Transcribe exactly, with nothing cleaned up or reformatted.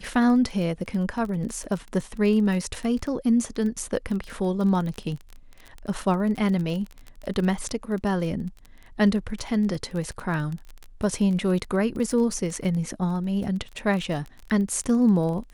found here the concurrence of the three most fatal incidents that can befall a monarchy: a foreign enemy, a domestic rebellion, and a pretender to his crown. But he enjoyed great resources in his army and treasure, and still more